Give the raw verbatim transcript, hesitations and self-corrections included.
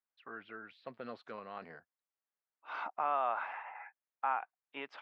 or is there something else going on here? Uh, I it's